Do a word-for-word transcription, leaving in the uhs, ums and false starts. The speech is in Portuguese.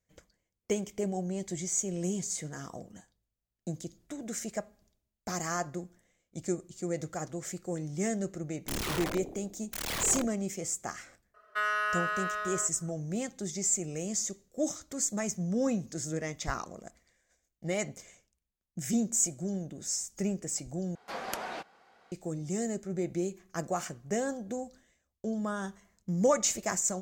Tem que ter momentos de silêncio na aula, em que tudo fica parado e que o, e que o educador fica olhando para o bebê. O bebê tem que se manifestar. Então tem que ter esses momentos de silêncio curtos, mas muitos durante a aula, né? vinte segundos, trinta segundos. Fica olhando para o bebê, aguardando uma modificação